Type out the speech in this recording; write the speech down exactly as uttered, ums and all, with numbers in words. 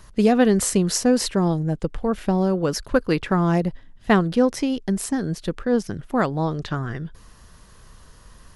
The evidence seemed so strong that the poor fellow was quickly tried, found guilty, and sentenced to prison for a long time.